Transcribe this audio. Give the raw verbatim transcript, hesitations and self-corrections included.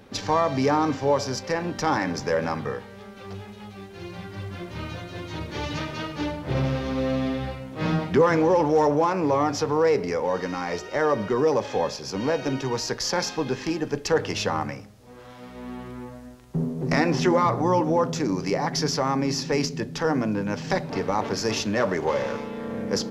It's far beyond forces ten times their number. During World War One, Lawrence of Arabia organized Arab guerrilla forces and led them to a successful defeat of the Turkish army. And throughout World War Two, the Axis armies faced determined and effective opposition everywhere.